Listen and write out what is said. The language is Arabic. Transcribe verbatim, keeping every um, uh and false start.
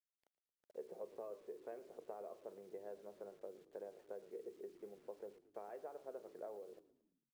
تحطها فاهم تحطها على اكتر من جهاز مثلا، فبالتالي هتحتاج اس اس دي منفصل. فعايز اعرف هدفك الاول.